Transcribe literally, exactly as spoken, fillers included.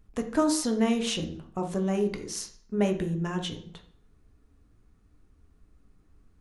The consternation of the ladies may be imagined.